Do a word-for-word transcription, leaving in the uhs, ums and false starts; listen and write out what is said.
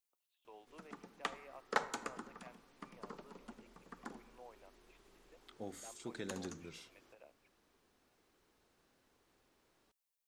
oldu ve hikayeyi aslında fazla kendisinin yazdığı bir teknik bir oyununu oynatmıştı bize. Of, ben çok eğlencelidir.